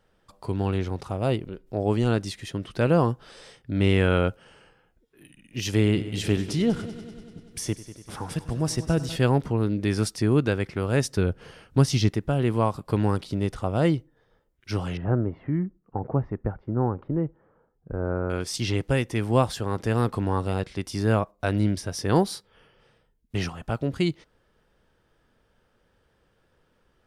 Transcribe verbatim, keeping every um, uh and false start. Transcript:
comment les gens travaillent. On revient à la discussion de tout à l'heure, hein, mais euh, je vais, je vais le dire. C'est, enfin, en fait, pour moi, c'est pas différent pour des ostéodes avec le reste. Moi, si j'étais pas allé voir comment un kiné travaille, j'aurais jamais su en quoi c'est pertinent un kiné. Euh, si j'avais pas été voir sur un terrain comment un réathlétiseur anime sa séance, mais j'aurais pas compris.